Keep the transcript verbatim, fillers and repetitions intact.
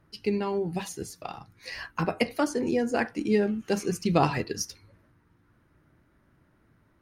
nicht genau, was es war. Aber etwas in ihr sagte ihr, dass es die Wahrheit ist.